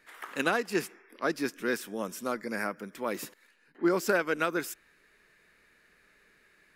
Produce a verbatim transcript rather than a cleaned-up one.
And I just, I just dressed once, not going to happen twice. We also have another